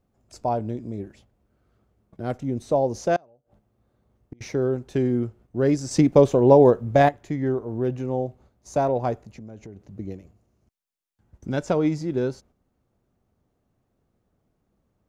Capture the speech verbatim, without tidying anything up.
It's five newton meters. Now after you install the saddle, be sure to raise the seat post or lower it back to your original saddle height that you measured at the beginning. And that's how easy it is.